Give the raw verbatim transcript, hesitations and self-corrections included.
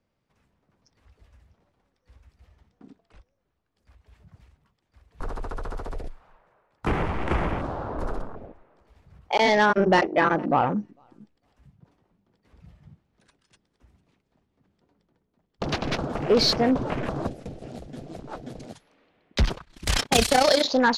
And I'm back down at the bottom. Easton. Hey, tell Easton I